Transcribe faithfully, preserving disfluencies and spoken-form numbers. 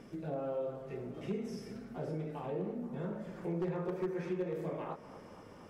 äh, den Kids, also mit allen, ja, und wir haben dafür verschiedene Formate.